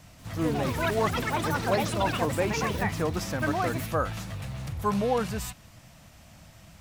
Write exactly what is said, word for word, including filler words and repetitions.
through May fourth and placed on probation until December thirty-first. For more, is this